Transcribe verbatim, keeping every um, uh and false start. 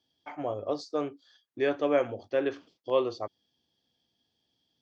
اللحمة أصلًا ليها طابع مختلف خالص عن